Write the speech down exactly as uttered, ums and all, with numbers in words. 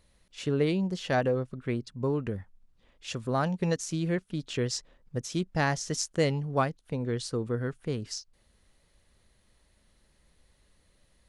She lay in the shadow of a great boulder. Chauvelin could not see her features, but he passed his thin, white fingers over her face.